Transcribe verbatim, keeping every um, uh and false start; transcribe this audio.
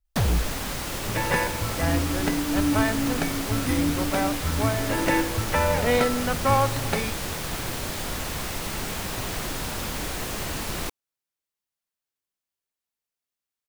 Jackson and Branson will jingle bells square in the frosty